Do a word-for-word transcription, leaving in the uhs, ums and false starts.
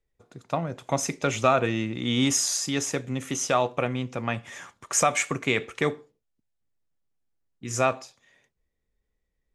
Então, eu consigo-te ajudar e, e isso ia ser beneficial para mim também. Porque sabes porquê? Porque eu, exato.